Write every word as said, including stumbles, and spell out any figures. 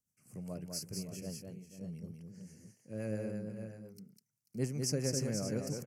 formulário que se preenche, uh, mesmo que seja essa maior, eu